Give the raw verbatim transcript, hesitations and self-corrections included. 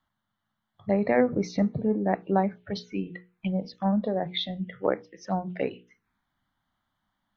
Later we simply let life proceed in its own direction towards its own fate.